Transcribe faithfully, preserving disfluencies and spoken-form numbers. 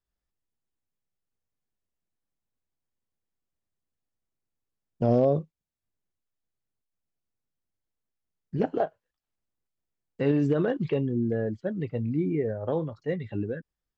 اه. لا لا، زمان كان ال- الفن كان ليه رونق تاني، خلي بالك.